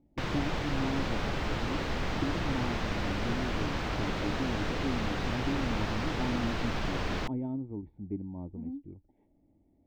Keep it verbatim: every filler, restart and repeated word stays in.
Ayağınız alışsın benim mağazama Hı-hı. istiyorum.